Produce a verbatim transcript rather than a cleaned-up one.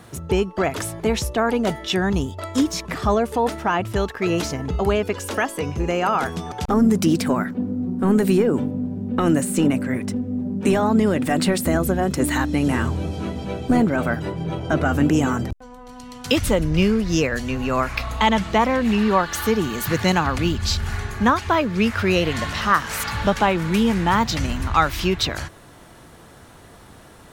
Big bricks, they're starting a journey. Each colorful, pride-filled creation, a way of expressing who they are. Own the detour. Own the view. Own the scenic route. The all-new adventure sales event is happening now. Land Rover, above and beyond. It's a new year, New York, and a better New York City is within our reach. Not by recreating the past, but by reimagining our future.